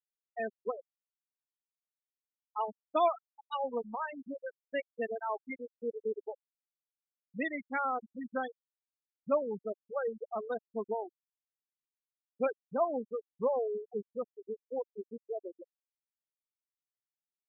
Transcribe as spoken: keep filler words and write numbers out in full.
as well. I'll start, I'll remind you to think it, and I'll get into it in a book. Many times we think Joseph played a lesser role. But Joseph's role is just as important as each other.